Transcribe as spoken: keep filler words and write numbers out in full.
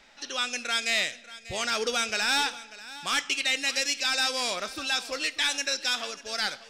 வாங்கன்றாங்க. போனா விடுவாங்களா? மாட்டிக்கிட்ட என்ன கதிக்கு ஆளாவும் ரசூலுல்லாஹ் சொல்லிட்டாங்கன்றதுக்காக அவர் போறார்.